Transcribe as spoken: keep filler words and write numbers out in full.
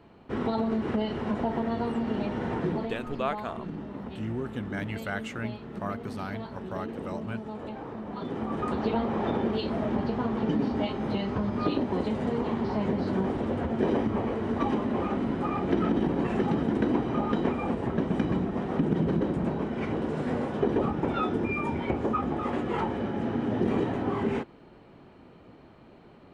dental dot com. Do you work in manufacturing, product design, or product development?